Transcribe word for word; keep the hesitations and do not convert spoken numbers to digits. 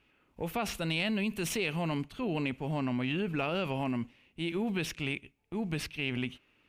Och fastän ni ännu inte ser honom tror ni på honom och jublar över honom i obeskri- obeskrivlig